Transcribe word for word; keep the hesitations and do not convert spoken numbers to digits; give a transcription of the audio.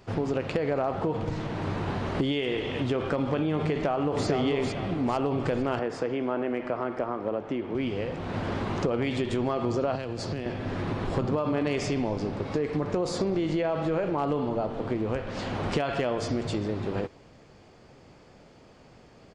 महफूज रखे। अगर आपको ये जो कंपनियों के ताल्लुक़ से ये मालूम करना है सही माने में कहाँ कहाँ गलती हुई है, तो अभी जो जुमा गुज़रा है उसमें खुतबा मैंने इसी मौजू पर, तो एक मरतबा सुन लीजिए आप, जो है मालूम होगा आपको कि जो है क्या क्या उसमें चीज़ें जो है